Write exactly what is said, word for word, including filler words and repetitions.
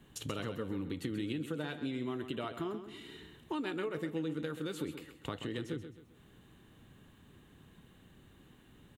But I hope everyone will be tuning in for that, media monarchy dot com. On that note, I think we'll leave it there for this week. Talk to you again soon.